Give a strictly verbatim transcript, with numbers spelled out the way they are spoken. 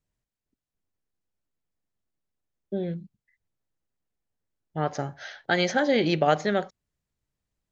응, 맞아. 아니, 사실 이 마지막